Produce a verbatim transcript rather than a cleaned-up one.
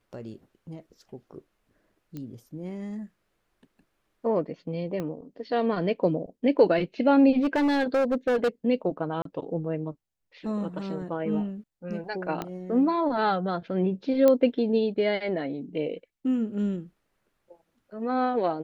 ぱりね、すごくいいですね。そうですね。でも、私はまあ猫も、猫が一番身近な動物はで猫かなと思います。はい私の場合はい。うは。ん。うん、なん猫か、ね。馬はまあその日常的に出会えないんで、うんうん。馬は